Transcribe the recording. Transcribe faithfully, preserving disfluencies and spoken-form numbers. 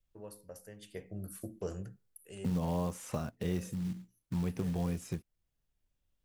eu gosto bastante, que é Kung Fu Panda. É, Nossa, esse muito bom esse.